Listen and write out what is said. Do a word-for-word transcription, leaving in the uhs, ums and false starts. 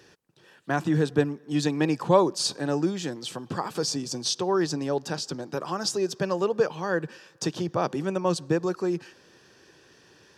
Matthew has been using many quotes and allusions from prophecies and stories in the Old Testament that honestly it's been a little bit hard to keep up. Even the most biblically